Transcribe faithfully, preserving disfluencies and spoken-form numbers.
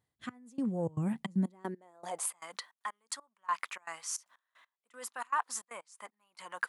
Hansi wore, as Madame Mel had said, a little black dress. It was perhaps this that made her look